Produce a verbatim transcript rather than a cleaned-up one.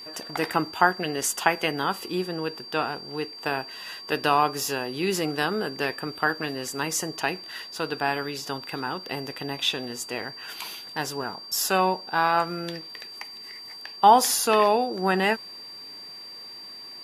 The compartment is tight enough, even with the do with the, the dogs uh, using them. The compartment is nice and tight, so the batteries don't come out, and the connection is there as well. So um, also, whenever